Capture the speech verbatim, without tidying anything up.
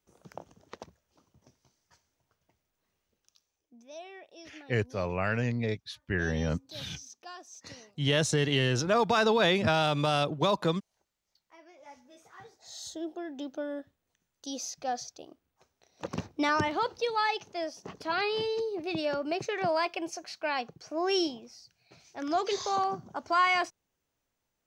There is my it's a learning experience. Disgusting. Yes, it is. No, by the way, um, uh, welcome. I this is super duper disgusting. Now, I hope you like this tiny video. Make sure to like and subscribe, please. And Logan Paul, apply us.